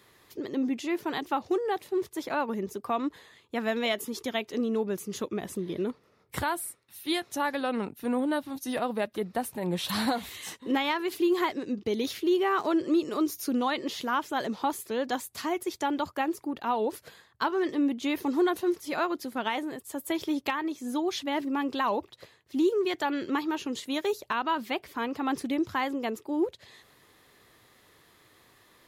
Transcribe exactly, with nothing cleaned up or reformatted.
mit einem Budget von etwa hundertfünfzig Euro hinzukommen. Ja, wenn wir jetzt nicht direkt in die nobelsten Schuppen essen gehen, ne? Krass, vier Tage London für nur hundertfünfzig Euro. Wie habt ihr das denn geschafft? Naja, wir fliegen halt mit einem Billigflieger und mieten uns zu neunten Schlafsaal im Hostel. Das teilt sich dann doch ganz gut auf. Aber mit einem Budget von hundertfünfzig Euro zu verreisen, ist tatsächlich gar nicht so schwer, wie man glaubt. Fliegen wird dann manchmal schon schwierig, aber wegfahren kann man zu den Preisen ganz gut.